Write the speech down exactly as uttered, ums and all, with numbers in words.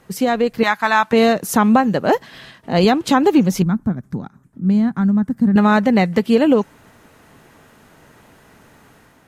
රුසියාවේ ක්‍රියාකලාපය සම්බන්ධව යම් ඡන්ද විමසීමක් පැවැත්වුවා. මෙය අනුමත කරනවාද නැද්ද කියලා ලෝක